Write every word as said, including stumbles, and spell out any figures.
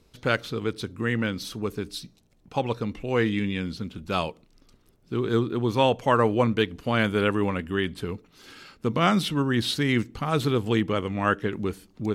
aspects of its agreements with its public employee unions into doubt. It, it, it was all part of one big plan that everyone agreed to. The bonds were received positively by the market with, with